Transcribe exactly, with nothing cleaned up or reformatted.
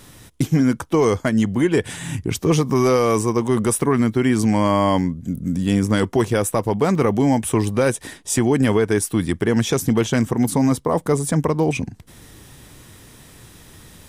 именно кто они были, и что же это за такой гастрольный туризм, я не знаю, эпохи Остапа Бендера, будем обсуждать сегодня в этой студии. Прямо сейчас небольшая информационная справка, а затем продолжим.